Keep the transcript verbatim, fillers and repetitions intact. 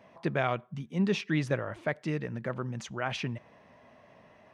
about the industries that are affected and the government's rationale